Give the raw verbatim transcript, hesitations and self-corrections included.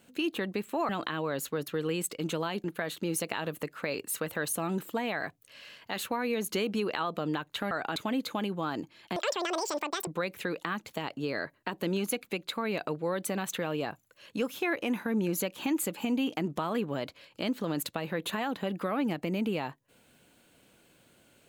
Featured before Final Hours was released in July and fresh music out of the crates with her song Flare. Aishwarya's debut album Nocturne on twenty twenty-one and a nomination for Best Breakthrough Act that year at the Music Victoria Awards in Australia. You'll hear in her music hints of Hindi and Bollywood, influenced by her childhood growing up in India.